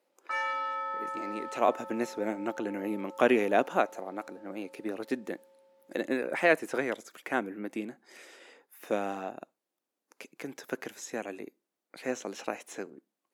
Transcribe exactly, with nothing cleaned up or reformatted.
يعني ترى أبها بالنسبة لنا نقلة نوعية من قرية إلى أبها، ترى نقلة نوعية كبيرة جدا. حياتي تغيرت بالكامل بالمدينة. فكنت أفكر في السيارة اللي فيصل إيش رايح تسوي؟